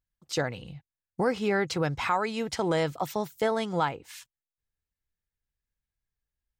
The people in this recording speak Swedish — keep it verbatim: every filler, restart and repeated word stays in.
Journey. We're here to empower you to live a fulfilling life.